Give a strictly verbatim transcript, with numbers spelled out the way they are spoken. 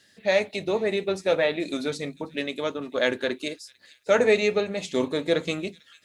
है कि दो वेरिएबल्स का वैल्यू यूजर्स इनपुट लेने के बाद उनको ऐड करके थर्ड वेरिएबल में स्टोर करके रखेंगे